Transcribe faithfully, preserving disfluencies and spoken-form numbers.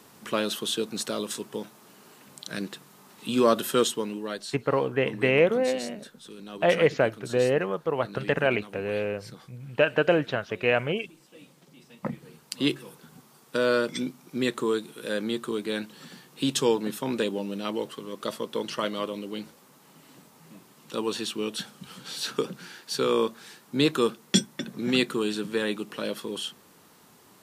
players for certain style of football, and you are the first one who writes. Sí, pero de, de héroe, so eh, exacto, de héroe, pero bastante realista. Que, so. Date el chance, que a mí. He, uh, Mirko, uh, Mirko again. He told me from day one when I worked for Gaffer, don't try me out on the wing. That was his words. so, so Mirko, Mirko is a very good player for us.